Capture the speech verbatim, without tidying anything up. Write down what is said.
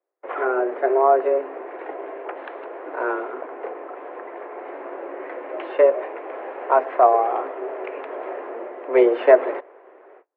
à, technology, uh, shape, also V shape.